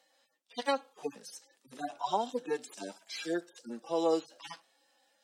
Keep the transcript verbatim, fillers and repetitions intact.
check out Quince. We've got all the good stuff, shirts and polos,